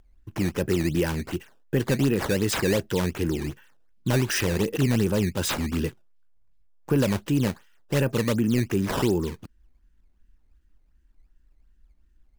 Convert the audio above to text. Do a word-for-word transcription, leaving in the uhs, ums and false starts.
i capelli bianchi per capire se avesse letto anche lui, ma l'usciere rimaneva impassibile. Quella mattina era probabilmente il solo